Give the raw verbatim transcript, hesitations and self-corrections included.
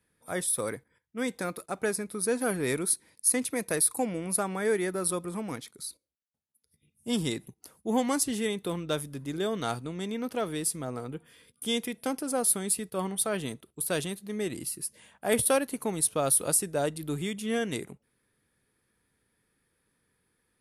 a história. No entanto, apresenta os exageros sentimentais comuns à maioria das obras românticas. Enredo. O romance gira em torno da vida de Leonardo, um menino travesso e malandro, que entre tantas ações se torna um sargento, o sargento de milícias. A história tem como espaço a cidade do Rio de Janeiro.